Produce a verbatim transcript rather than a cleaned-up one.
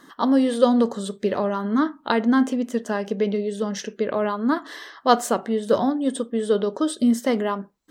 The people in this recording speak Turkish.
Ama yüzde on dokuzluk bir oranla, ardından Twitter takip ediyor yüzde on üçlük bir oranla, WhatsApp yüzde on, YouTube yüzde dokuz, Instagram